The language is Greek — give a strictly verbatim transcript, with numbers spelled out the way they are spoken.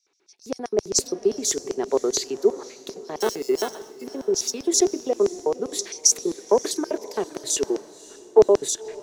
για να μεγιστοποιήσουν την απόδοσή του και παράλληλα δίνουν χίλιους επιπλέον πόντους στην Oxmart κάρτα σου. Πώς